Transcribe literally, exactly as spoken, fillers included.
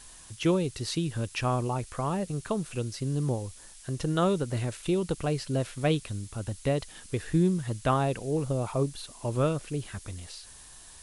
A joy to see her childlike pride and confidence in them all, and to know that they have filled the place left vacant by the dead with whom had died all her hopes of earthly happiness.